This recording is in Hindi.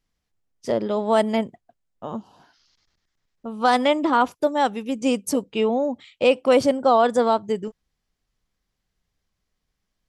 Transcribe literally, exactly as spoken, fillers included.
चलो one and one and half तो मैं अभी भी जीत चुकी हूँ। एक क्वेश्चन का और जवाब दे दूँ।